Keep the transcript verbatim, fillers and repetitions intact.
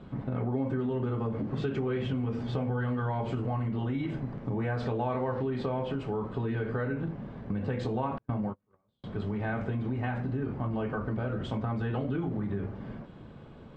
Uh, we're going through a little bit of a situation with some of our younger officers wanting to leave. We ask a lot of our police officers. We're C A L I A accredited. And it takes a lot to come work for us because we have things we have to do, unlike our competitors. Sometimes they don't do what we do.